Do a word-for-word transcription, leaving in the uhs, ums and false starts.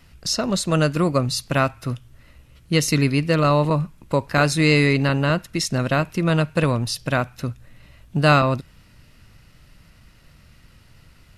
Samo smo na drugom spratu. Jesi li vidjela ovo? Pokazuje joj na natpis na vratima na prvom spratu. Da, od